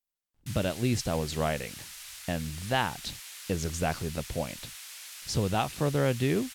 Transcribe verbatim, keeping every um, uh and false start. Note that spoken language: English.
but at least I was writing. And that is exactly the point. So without further ado,